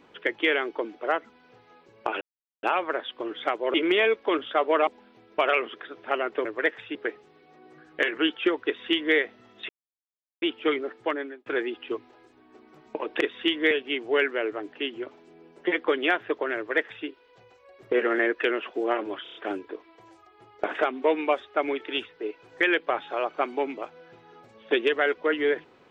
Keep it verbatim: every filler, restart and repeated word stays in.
Los que quieran comprar palabras con sabor y miel con sabor a, para los que están a todo el Brexit, el bicho que sigue dicho y nos ponen entredicho, o te sigue y vuelve al banquillo. Qué coñazo con el Brexit, pero en el que nos jugamos tanto. La zambomba está muy triste. ¿Qué le pasa a la zambomba? Se lleva el cuello de